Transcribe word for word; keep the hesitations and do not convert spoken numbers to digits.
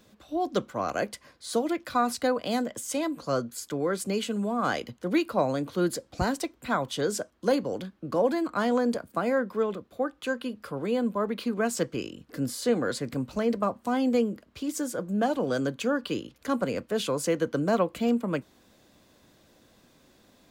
pulled the product, sold at Costco and Sam's Club stores nationwide. The recall includes plastic pouches labeled Golden Island Fire-Grilled Pork Jerky Korean Barbecue Recipe. Consumers had complained about finding pieces of metal in the jerky. Company officials say that the metal came from a